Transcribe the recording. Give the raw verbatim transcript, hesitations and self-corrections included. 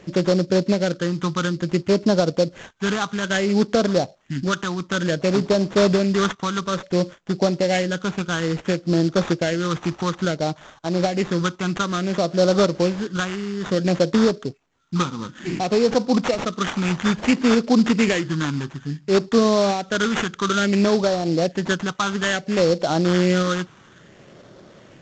त्याच्याने प्रयत्न करता येईल तोपर्यंत ते प्रयत्न करतात. जरी आपल्या गायी उतरल्या गोट्या उतरल्या तरी त्यांचा दोन दिवस फॉलोअप असतो की कोणत्या गायीला कसं काय स्टेटमेंट कसं काय व्यवस्थित पोहोचला का, आणि गाडी सोबत त्यांचा माणूस आपल्याला घरपोच गायी सोडण्यासाठी येतो. बरोबर. आता याचा पुढचा असा प्रश्न आहे की किती एकूण किती गायी तुम्ही आणल्या तिथे? एक आता रवी शेठ कडून आम्ही नऊ गाय आणल्या, त्याच्यातल्या पाच गाय आपल्या आहेत आणि